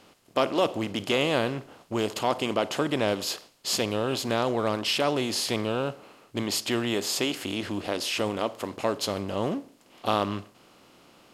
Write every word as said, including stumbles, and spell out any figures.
But look, we began with talking about Turgenev's singers. Now we're on Shelley's singer, the mysterious Safie, who has shown up from parts unknown. Um,